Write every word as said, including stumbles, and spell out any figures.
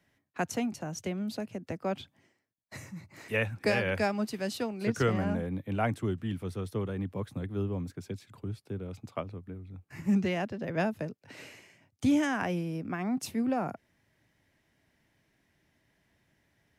har tænkt sig at stemme, så kan det da godt ja, gøre, ja, ja. gøre motivationen så lidt sværere. Så kører man en, en lang tur i bil, for så at stå derinde i boksen og ikke vide, hvor man skal sætte sit kryds. Det er da også en træls oplevelse. Det er det da i hvert fald. De her øh, mange tvivlere